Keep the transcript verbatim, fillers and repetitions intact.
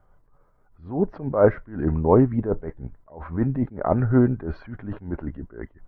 So zum Beispiel im Neuwieder Becken auf windigen Anhöhen des südlichen Mittelgebirge.